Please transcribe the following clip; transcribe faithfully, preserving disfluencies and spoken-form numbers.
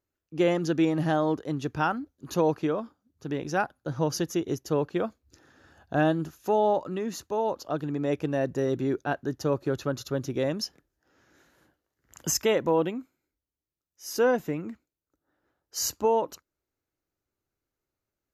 games are being held in Japan, Tokyo to be exact. The host city is Tokyo. And four new sports are going to be making their debut at the Tokyo twenty twenty Games. Skateboarding, surfing, sport